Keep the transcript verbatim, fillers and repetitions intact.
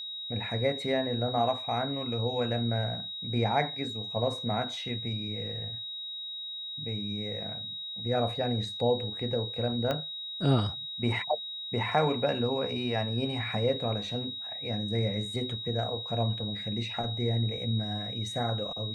من الحاجات يعني اللي انا اعرفها عنه، اللي هو لما بيعجز وخلاص ما عادش بي بي بيعرف يعني يصطاد وكده والكلام ده، اه. بيحاول بيحاول بقى اللي هو ايه يعني ينهي حياته علشان يعني زي عزته كده او كرامته، ما يخليش حد يعني لا اما يساعده او